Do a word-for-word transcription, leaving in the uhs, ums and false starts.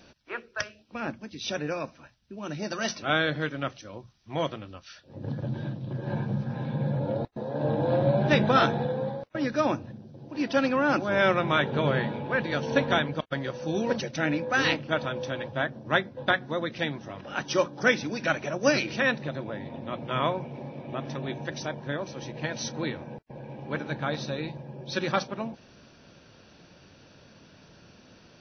If they... Come on, why'd you shut it off? You want to hear the rest of it? I heard enough, Joe. More than enough. Hey, Bob, where are you going? What are you turning around for? Where am I going? Where do you think I'm going, you fool? But you're turning back. You bet I'm turning back. Right back where we came from. But you're crazy. We gotta get away. We can't get away. Not now. Not till we fix that girl so she can't squeal. Where did the guy say? City Hospital?